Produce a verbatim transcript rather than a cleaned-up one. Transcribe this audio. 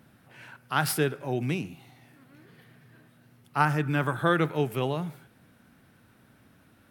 I said, oh, me. I had never heard of Ovilla.